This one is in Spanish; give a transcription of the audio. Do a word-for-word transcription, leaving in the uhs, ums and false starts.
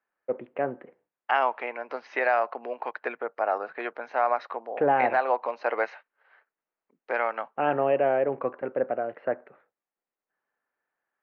pero picante. Ah, ok, no, entonces sí era como un cóctel preparado. Es que yo pensaba más como en Claro. algo con cerveza, pero no. Ah, no, era, era un cóctel preparado, exacto.